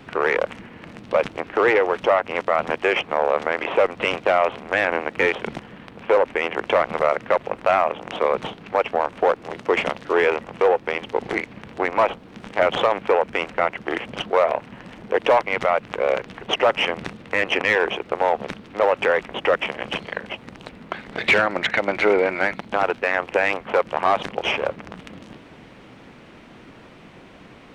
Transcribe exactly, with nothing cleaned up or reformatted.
Korea. But in Korea, we're talking about an additional uh, maybe seventeen thousand men. In the case of the Philippines, we're talking about a couple of thousand. So it's much more important we push on Korea than the Philippines, but we, we must have some Philippine contribution as well. They're talking about uh, construction engineers at the moment, military construction engineers. The Germans coming through, didn't they? Not a damn thing except the hospital ship.